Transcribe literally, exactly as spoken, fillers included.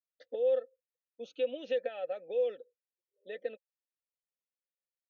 और उसके मुंह से कहा था गोल्ड, लेकिन